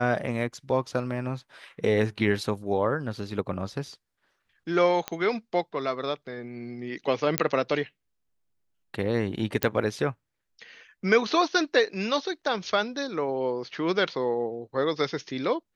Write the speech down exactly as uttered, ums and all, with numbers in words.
en Xbox al menos es Gears of War, no sé si lo conoces. Lo jugué un poco, la verdad, en mi- cuando estaba en preparatoria. Ok, ¿y qué te pareció? Me gustó bastante. No soy tan fan de los shooters o juegos de ese estilo,